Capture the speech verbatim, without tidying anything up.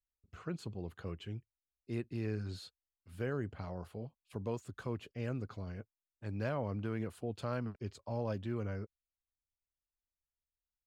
principle of coaching. It is very powerful for both the coach and the client. And now I'm doing it full time. It's all I do. And I